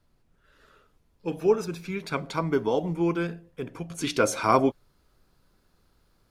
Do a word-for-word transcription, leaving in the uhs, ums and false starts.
Obwohl es mit viel Tamtam beworben wurde, entpuppt sich das Havo